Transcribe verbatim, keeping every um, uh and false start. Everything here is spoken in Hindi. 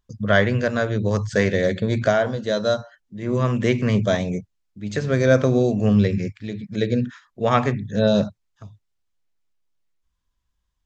राइडिंग करना भी बहुत सही रहेगा, क्योंकि कार में ज्यादा व्यू हम देख नहीं पाएंगे। बीचेस वगैरह तो वो घूम लेंगे, लेकिन लेकिन वहाँ के अ,